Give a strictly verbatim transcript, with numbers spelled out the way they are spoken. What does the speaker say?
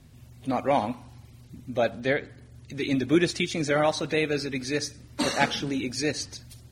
not wrong, but there, in the Buddhist teachings, there are also devas that exist, that actually exist